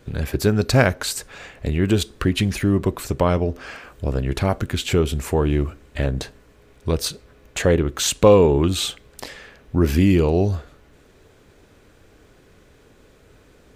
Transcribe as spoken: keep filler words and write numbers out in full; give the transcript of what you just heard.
And if it's in the text and you're just preaching through a book of the Bible, well, then your topic is chosen for you, and let's try to expose, reveal,